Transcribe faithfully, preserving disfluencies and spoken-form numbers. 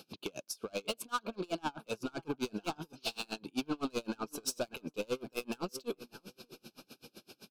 gets, right? It's not going to be enough. It's not going to be enough. Yeah. And even when they announced the second day, they announced it